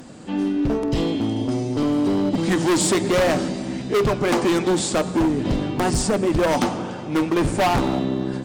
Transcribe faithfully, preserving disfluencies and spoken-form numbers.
O que você quer, eu não pretendo saber, mas é melhor não blefar.